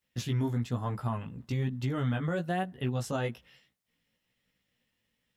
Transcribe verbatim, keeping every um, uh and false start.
actually moving to Hong Kong. Do you do you remember that? It was like